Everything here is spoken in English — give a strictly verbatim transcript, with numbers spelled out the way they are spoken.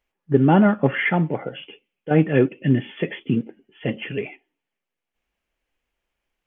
The manor of Shamborhurst died out in the sixteenth century.